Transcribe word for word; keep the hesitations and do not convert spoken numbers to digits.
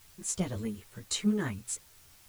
steadily for two nights